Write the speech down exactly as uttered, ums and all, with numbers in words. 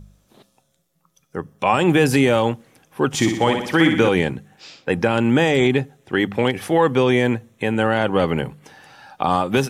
They're buying Vizio for two point three billion dollars. They done made three point four billion dollars in their ad revenue. Uh, this